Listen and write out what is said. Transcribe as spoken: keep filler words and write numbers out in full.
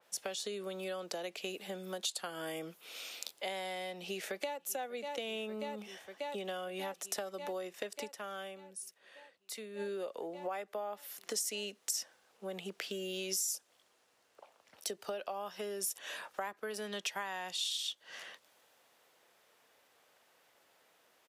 especially when you don't dedicate him much time, and he forgets he everything. Forget, you, forget, you, forget, you know, you have to tell forget, the boy fifty forget, times to wipe off the seat when he pees, to put all his wrappers in the trash,